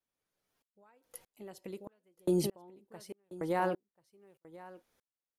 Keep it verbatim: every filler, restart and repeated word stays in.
White en las películas de James Bond, Casino Royale,